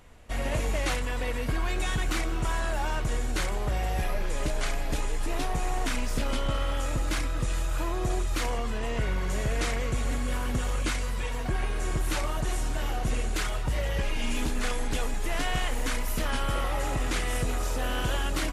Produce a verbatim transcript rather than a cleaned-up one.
Now baby, you ain't gotta give my love in nowhere. Daddy son, home for me. And I know you've been waiting for this loving all day. You know your daddy's home anytime.